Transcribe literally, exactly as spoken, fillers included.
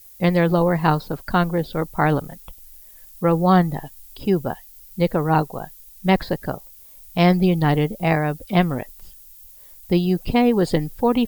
in their lower house of Congress or Parliament. Rwanda, Cuba, Nicaragua, Mexico, and the United Arab Emirates. The U K was in forty